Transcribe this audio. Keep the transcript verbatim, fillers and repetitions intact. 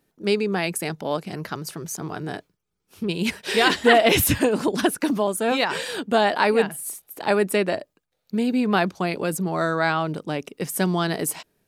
maybe my example, again, comes from someone that, me, yeah. that is less compulsive. Yeah. But I would, yeah. I would say that maybe my point was more around, like, if someone is